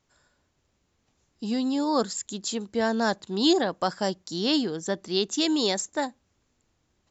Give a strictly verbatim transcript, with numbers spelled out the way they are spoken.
юниорский чемпионат мира по хоккею за третье место